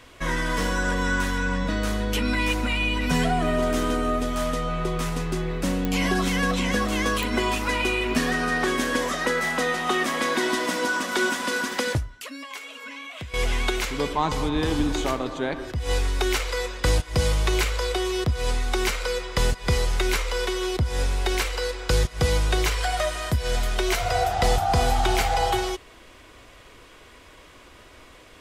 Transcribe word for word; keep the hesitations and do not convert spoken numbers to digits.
सुबह पाँच बजे we'll start our trek.